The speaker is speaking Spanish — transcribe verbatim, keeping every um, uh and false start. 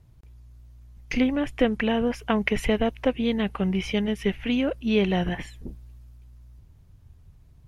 Climas templados aunque se adapta bien a condiciones de frío y heladas.